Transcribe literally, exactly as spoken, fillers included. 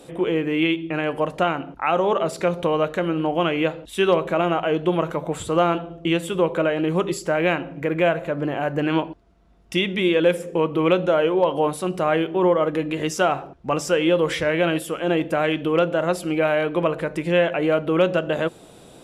ku eedeeyay inay qortaan caruur askartooda ka mid noqonaya sidoo kalena ay dumarka kufsadaan iyo sidoo kale inay hor istaagaan gargaarka bini'aadanimo T B L F oo dawladda ay u aqoonsan tahay urur argagixiso ah balse iyadoo sheeganayso inay tahay dawladda rasmiga ah ee gobolka Tigray ayaa dawladda dhexe